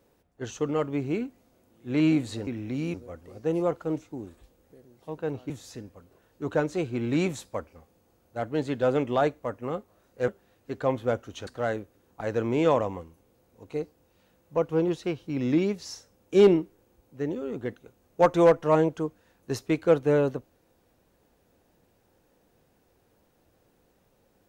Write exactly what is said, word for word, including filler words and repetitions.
It should not be he lives in. He leaves Patna. Then you are confused. How can he lives in Patna? You can say he leaves Patna. That means he does not like Patna. If he comes back to describe either me or Aman. Okay? But when you say he lives in, then you, you get what you are trying to, the speaker there, the